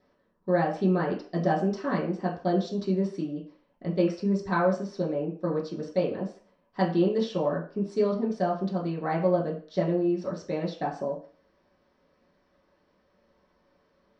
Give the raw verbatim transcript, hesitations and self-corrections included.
whereas he might, a dozen times, have plunged into the sea, and thanks to his powers of swimming, for which he was famous, have gained the shore, concealed himself until the arrival of a Genoese or Spanish vessel,